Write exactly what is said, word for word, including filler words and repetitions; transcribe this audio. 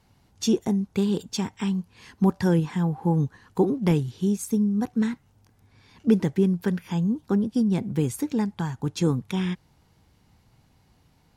tri ân thế hệ cha anh, một thời hào hùng cũng đầy hy sinh mất mát. Biên tập viên Vân Khánh có những ghi nhận về sức lan tỏa của trường ca.